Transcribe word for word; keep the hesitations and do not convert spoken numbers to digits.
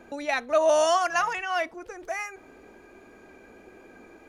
กูอยากรู้เล่าให้หน่อยกูตื่นเต้น